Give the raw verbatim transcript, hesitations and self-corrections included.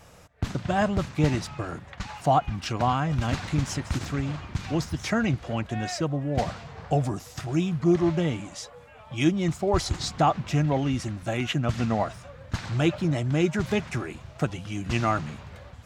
The Battle of Gettysburg, fought in July nineteen sixty-three, was the turning point in the Civil War. Over three brutal days, Union forces stopped General Lee's invasion of the North, making a major victory for the Union Army.